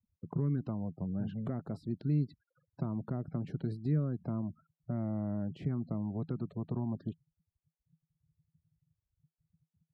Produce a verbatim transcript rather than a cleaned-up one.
Кроме там, вот, там, знаешь, mm-hmm. как осветлить, там, как там что-то сделать, там, э, чем там вот этот вот ром отличается.